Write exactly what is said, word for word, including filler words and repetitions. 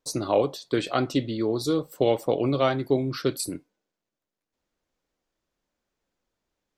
Außenhaut durch Antibiose vor Verunreinigungen schützen.